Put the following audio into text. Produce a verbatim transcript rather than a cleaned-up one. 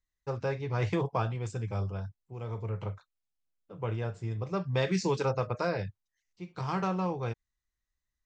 चलता है कि भाई वो पानी में से निकाल रहा है पूरा का पूरा ट्रक। तो बढ़िया सीन, मतलब मैं भी सोच रहा था पता है कि कहाँ डाला होगा यार।